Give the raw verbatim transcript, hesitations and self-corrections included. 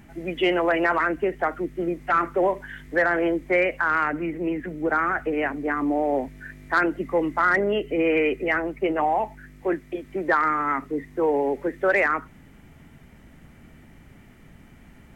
di Genova in avanti è stato utilizzato veramente a dismisura e abbiamo tanti compagni e, e anche no colpiti da questo, questo reato.